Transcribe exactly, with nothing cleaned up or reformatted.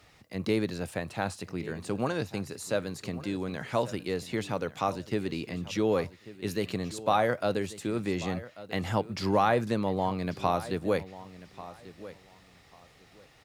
And David is a fantastic leader. And so one of the things that sevens can do when they're healthy is, here's how their positivity and joy is they can inspire others to a vision and help drive them along in a positive way.